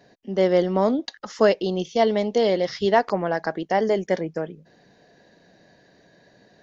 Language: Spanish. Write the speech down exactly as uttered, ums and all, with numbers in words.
de Belmont fue inicialmente elegida como la capital del territorio.